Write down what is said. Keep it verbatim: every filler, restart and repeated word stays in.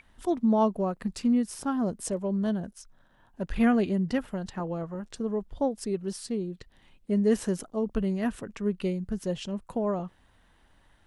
Baffled Magua continued silent several minutes, apparently indifferent, however, to the repulse he had received in this his opening effort to regain possession of Cora.